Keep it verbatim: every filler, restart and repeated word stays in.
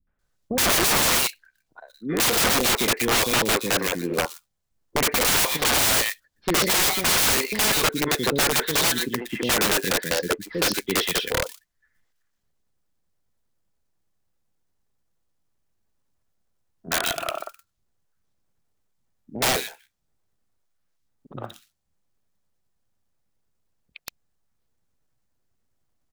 Non so se è più alternativa, perché se si riesce a fare il caso ti metto dal personaggio principale del tre sette, questo si esce fuori. Bello.